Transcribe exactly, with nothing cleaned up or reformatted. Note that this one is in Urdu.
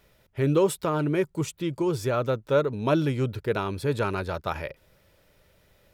ہندوستان میں کشتی کو زیادہ تر ملّ یدھ کے نام سے جانا جاتا ہے۔